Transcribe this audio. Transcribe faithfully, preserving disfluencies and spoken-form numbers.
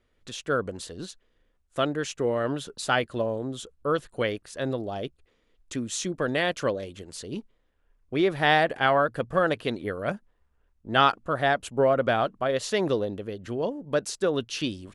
disturbances, thunderstorms, cyclones, earthquakes, and the like, to supernatural agency, we have had our Copernican era, not perhaps brought about by a single individual, but still achieved